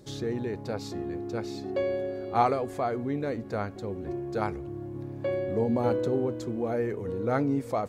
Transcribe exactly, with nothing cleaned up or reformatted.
sei le tasi le tasi. Ala o whaiwina i tātou le talo. Lo mātou atu ai o le langi wha